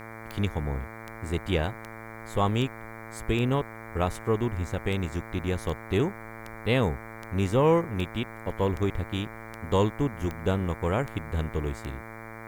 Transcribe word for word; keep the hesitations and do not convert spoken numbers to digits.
এইখিনি সময় যেতিয়া স্বামীক স্পেইনত ৰাষ্ট্ৰদূত হিচাপে নিযুক্তি দিয়া স্বত্বেও তেওঁ নিজৰ নীতিত অটল হৈ থাকি দলটোত যোগদান নকৰাৰ সিদ্ধান্ত লৈছিল।